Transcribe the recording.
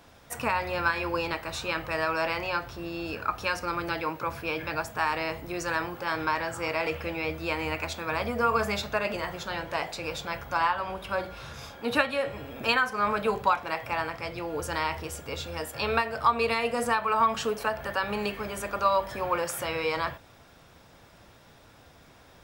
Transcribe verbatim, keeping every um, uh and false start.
Ez kell nyilván jó énekes, ilyen például a Reni, aki, aki azt gondolom, hogy nagyon profi egy Megasztár győzelem után, már azért elég könnyű egy ilyen énekesnővel együtt dolgozni, és hát a Reginát is nagyon tehetségesnek találom, úgyhogy Úgyhogy én azt gondolom, hogy jó partnerek kellenek egy jó zene elkészítéséhez. Én meg amire igazából a hangsúlyt fektetem mindig, hogy ezek a dolgok jól összejöjjenek.